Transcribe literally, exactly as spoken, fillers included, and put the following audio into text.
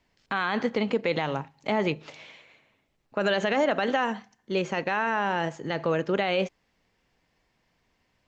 Ah, antes tenés que pelarla. Es así. Cuando la sacás de la palta, le sacás la cobertura esa